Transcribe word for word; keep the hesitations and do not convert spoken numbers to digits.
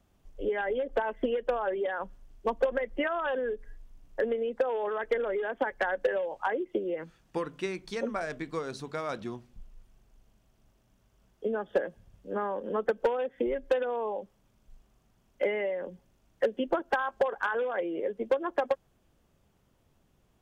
y ahí está, sigue todavía. Nos prometió el, el ministro Borba que lo iba a sacar, pero ahí sigue. ¿Por qué? ¿Quién va de Pico de su caballo? No sé, no no te puedo decir, pero eh, el tipo está por algo ahí. El tipo no está por...